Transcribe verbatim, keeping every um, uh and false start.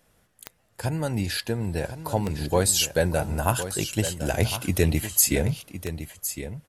Kann man die Stimmen der Common Voice Spender nachträglich leicht identifizieren?